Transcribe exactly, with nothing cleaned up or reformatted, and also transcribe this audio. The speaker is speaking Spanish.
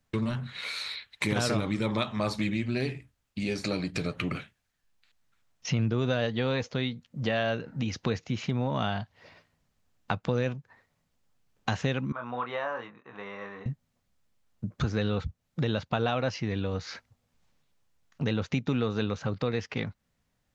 una que hace la Claro, vida ma- más vivible y es la literatura. sin duda, yo estoy ya dispuestísimo a, a poder hacer memoria de, de, pues de los de las palabras y de los de los títulos de los autores que